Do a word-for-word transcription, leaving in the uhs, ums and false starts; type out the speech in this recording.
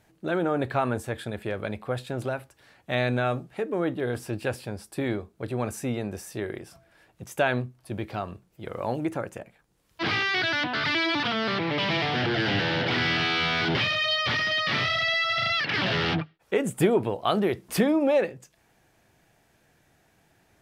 Let me know in the comment section if you have any questions left, and um, hit me with your suggestions too, what you want to see in this series. It's time to become your own guitar tech. It's doable under two minutes.